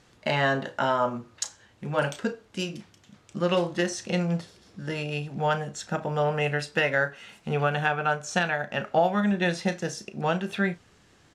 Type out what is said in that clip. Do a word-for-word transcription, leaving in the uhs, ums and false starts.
And um, you want to put the little disc in the one that's a couple millimeters bigger, and you want to have it on center. And all we're going to do is hit this one to three